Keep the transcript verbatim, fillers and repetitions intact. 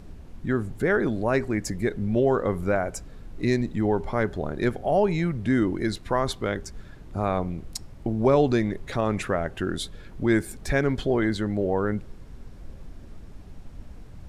you're very likely to get more of that in your pipeline. If all you do is prospect um, welding contractors with ten employees or more, and